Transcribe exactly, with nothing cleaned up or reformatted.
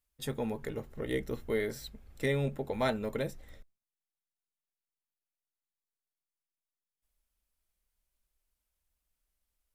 hecho como que los proyectos pues queden un poco mal, ¿no crees?